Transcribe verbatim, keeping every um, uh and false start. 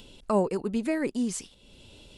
Oh, it would be very easy.